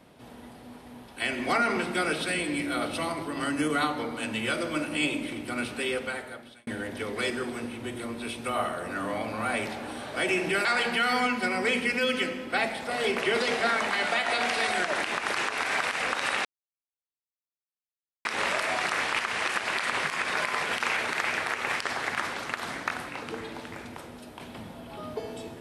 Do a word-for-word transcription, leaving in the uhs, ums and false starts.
And one of them is going to sing a song from her new album, and the other one ain't. She's going to stay a backup singer until later when she becomes a star in her own right. Ladies and gentlemen, Allie Jones and Alicia Nugent, backstage. Here they come, my backup singers.